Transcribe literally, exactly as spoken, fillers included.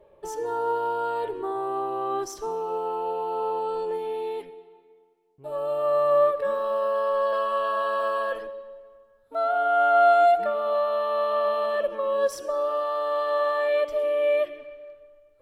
Lord most holy, O God, O God most mighty.